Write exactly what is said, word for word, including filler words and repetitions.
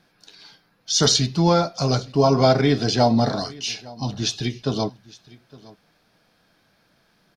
Se situa a l'actual barri de Jaume Roig, al districte del Puig.